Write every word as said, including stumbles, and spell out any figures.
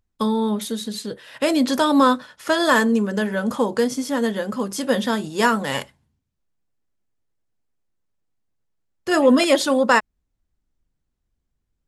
哦，是是是，哎，你知道吗？芬兰你们的人口跟新西兰的人口基本上一样，哎，对，我们也是五百。